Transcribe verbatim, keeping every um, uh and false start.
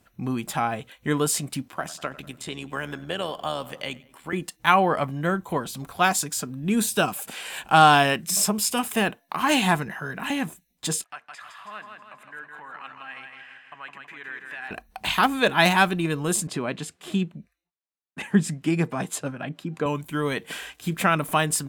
Muay Thai. You're listening to Press Start to Continue. We're in the middle of a great hour of nerdcore, some classics, some new stuff, uh, some stuff that I haven't heard. I have just a ton of nerdcore on my on my computer that half of it I haven't even listened to. I just keep there's gigabytes of it. I keep going through it, keep trying to find some